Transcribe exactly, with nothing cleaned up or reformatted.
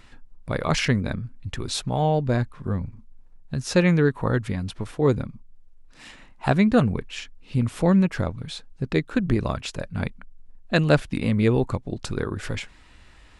by ushering them into a small back room and setting the required viands before them. Having done which, he informed the travelers that they could be lodged that night, and left the amiable couple to their refreshment.